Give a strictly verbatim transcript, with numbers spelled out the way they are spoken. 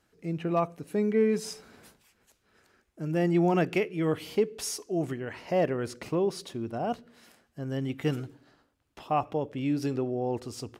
Interlock the fingers. And then you want to get your hips over your head or as close to that. And then you can pop up using the wall to support.